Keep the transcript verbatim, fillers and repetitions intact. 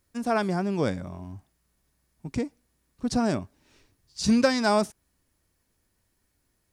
한 사람이 하는 거예요. 오케이? 그렇잖아요. 진단이 나왔어.